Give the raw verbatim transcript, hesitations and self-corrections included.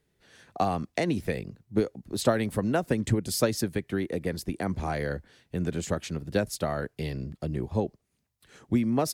Um, anything, starting from nothing to a decisive victory against the Empire in the destruction of the Death Star in A New Hope. We must